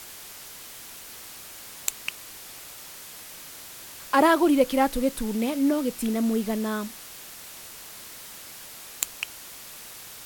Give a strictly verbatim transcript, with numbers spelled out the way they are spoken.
Aragũrire kĩratũ gĩtune no gĩtine mũigana.